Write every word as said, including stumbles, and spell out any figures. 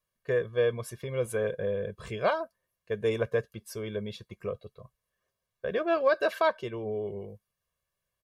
ומוסיפים לזה בחירה, כדי לתת פיצוי למי שתקלוט אותו. ואני אומר, what the fuck, כאילו,